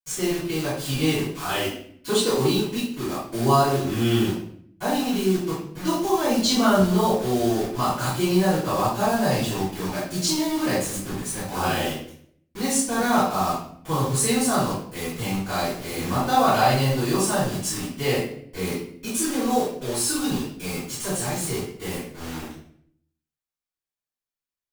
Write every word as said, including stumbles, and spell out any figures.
セール系が切れる、はい、そしてオリンピックが終わる、うん、ある意味で言うとどこが一番の、まあ、崖になるかわからない状況がいちねんぐらい続くんですね、これ、はい、ですからあこの補正予算の、えー、展開、えー、または来年度予算について、えー、いつでもすぐに、えー、実は財政って、うん